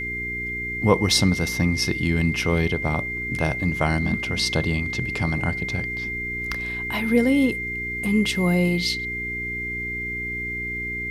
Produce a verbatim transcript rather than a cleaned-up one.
What were some of the things that you enjoyed about that environment or studying to become an architect? I really enjoyed